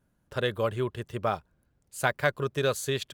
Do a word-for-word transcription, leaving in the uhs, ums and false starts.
ଥରେ ଗଢ଼ି ଉଠିଥିବା ଶାଖାକୃତିର ସିଷ୍ଟ